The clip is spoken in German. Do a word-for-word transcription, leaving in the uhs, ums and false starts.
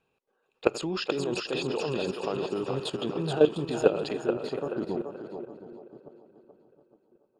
Dazu stehen entsprechende Online-Fragebögen zu den Inhalten dieser Artikel zur Verfügung.